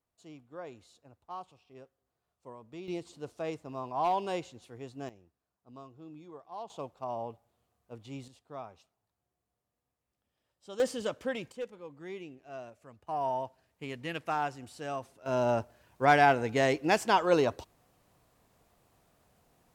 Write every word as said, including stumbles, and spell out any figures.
receive grace and apostleship for obedience to the faith among all nations for His name, among whom you are also called of Jesus Christ. So this is a pretty typical greeting uh, from Paul. He identifies himself uh, right out of the gate. And that's not really a